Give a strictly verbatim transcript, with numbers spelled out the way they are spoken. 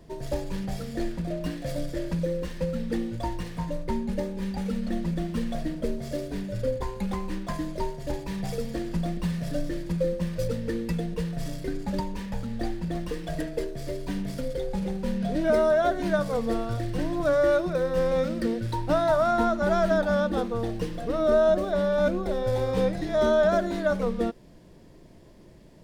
Mama, ooh, ooh, ooh, oh, oh, la la la, mama, ooh, ooh, ooh, yeah, I need a mama.